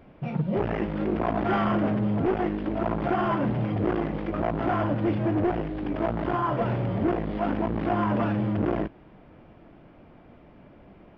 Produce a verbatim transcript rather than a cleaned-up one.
Ich bin